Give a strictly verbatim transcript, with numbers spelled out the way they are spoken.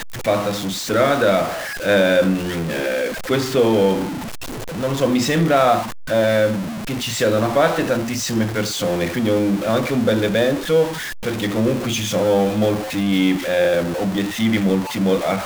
fatta su strada, ehm, eh, questo non lo so, mi sembra eh, che ci sia da una parte tantissime persone, quindi è un, anche un bel evento, perché comunque ci sono molti eh, obiettivi, molti, mol,